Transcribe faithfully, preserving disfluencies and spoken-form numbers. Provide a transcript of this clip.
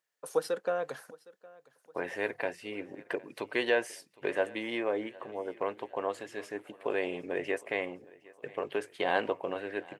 Fue cerca de acá, fue cerca de acá, fue Pues cerca de acá. cerca, sí. y que- Tú que ya has, pues has vivido ahí, como de pronto conoces ese tipo de, me decías que de pronto esquiando, conoces ese tipo